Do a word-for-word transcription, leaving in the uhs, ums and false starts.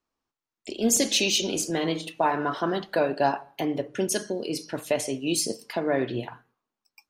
The institution is managed by Mohammad Goga and the principal is Professor Yusuf Karodia.